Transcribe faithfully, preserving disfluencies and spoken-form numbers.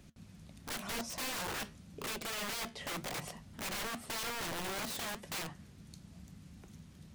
arhosai i glywed rhywbeth ar y ffôn neu y soffa.